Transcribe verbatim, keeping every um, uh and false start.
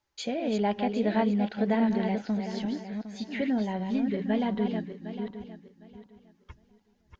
est la cathédrale Notre-Dame de l'Assomption, située dans la ville de Valladolid.